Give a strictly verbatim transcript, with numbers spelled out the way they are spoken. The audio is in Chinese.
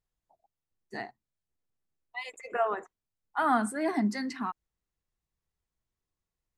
对，所以这个我，嗯，所以很正常。